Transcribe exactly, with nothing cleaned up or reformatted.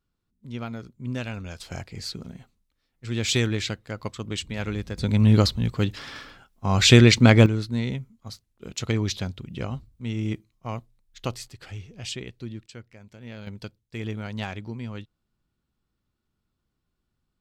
nyilván mindenre nem lehet felkészülni. És ugye a sérülésekkel kapcsolatban is mi erről létezünk. Én mindig azt mondjuk, hogy a sérülést megelőzni, azt csak a Jóisten tudja. Mi a statisztikai esélyt tudjuk csökkenteni, mint a téli, a nyári gumi, hogy